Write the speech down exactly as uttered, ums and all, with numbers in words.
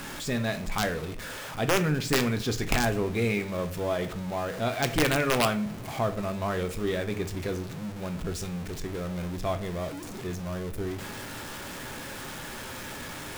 understand that entirely. I don't understand when it's just a casual game of like Mario. Uh, again, I don't know why I'm harping on Mario three. I think it's because one person in particular I'm going to be talking about is Mario three.